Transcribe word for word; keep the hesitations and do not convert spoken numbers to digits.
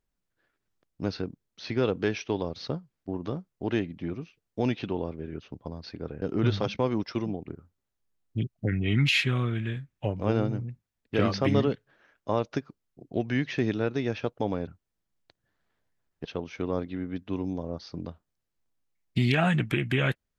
Mesela sigara beş dolarsa burada oraya gidiyoruz. on iki dolar veriyorsun falan sigaraya. Yani öyle Hı. saçma bir uçurum oluyor. O neymiş ya öyle? Aynen, Abo. aynen. Ya Ya insanları bir artık o büyük şehirlerde yaşatmamaya çalışıyorlar gibi bir durum var aslında. yani bir, bir